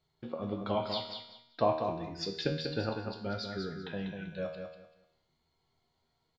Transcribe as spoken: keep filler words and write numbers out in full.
of Agorastocles attempted to help his master obtain his death.